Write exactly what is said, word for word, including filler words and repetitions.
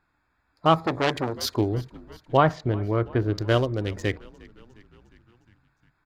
After graduate school, Weissman worked as a development executive.